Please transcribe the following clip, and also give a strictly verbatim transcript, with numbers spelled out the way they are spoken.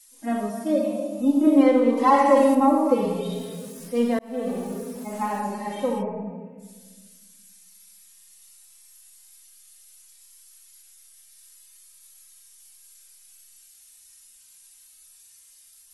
Para você, em primeiro lugar, seria um mau trecho. Você já viu essa raça de cachorro?